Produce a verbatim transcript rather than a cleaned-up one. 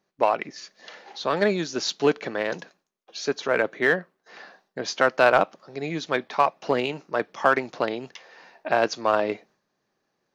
bodies. So I'm going to use the split command. It sits right up here. I'm going to start that up. I'm going to use my top plane, my parting plane, as my